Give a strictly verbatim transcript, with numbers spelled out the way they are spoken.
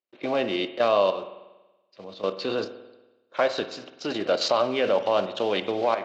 因为你要怎么说，就是开始自自己的商业的话，你作为一个外